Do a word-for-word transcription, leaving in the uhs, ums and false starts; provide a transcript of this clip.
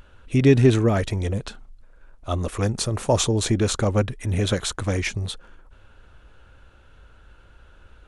He did his writing in it, and the flints and fossils he discovered in his excavations